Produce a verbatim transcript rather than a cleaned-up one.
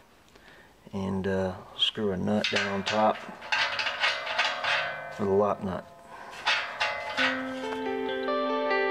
and uh, screw a nut down on top for the lock nut.